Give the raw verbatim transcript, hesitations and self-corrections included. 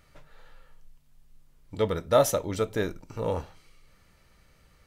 Dobre, dá sa už za tie, no...